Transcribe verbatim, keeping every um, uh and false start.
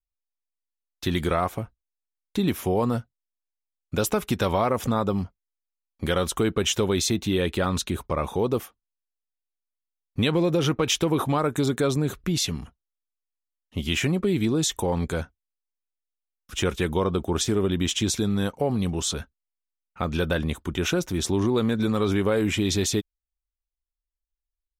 телеграфа, телефона, доставки товаров на дом, городской почтовой сети и океанских пароходов. Не было даже почтовых марок и заказных писем. Еще не появилась конка. В черте города курсировали бесчисленные омнибусы, а для дальних путешествий служила медленно развивающаяся сеть